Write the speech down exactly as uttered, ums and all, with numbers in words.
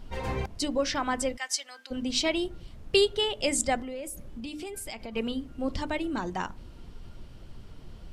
যুব সমাজের কাছে নতুন দিশারি পিকেএসডব্লিউএস ডিফেন্স একাডেমি, মোথাবাড়ি, মালদা।